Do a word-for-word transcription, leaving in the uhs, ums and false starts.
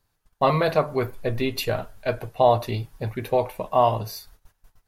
I met up with Aditya at the party and we talked for hours.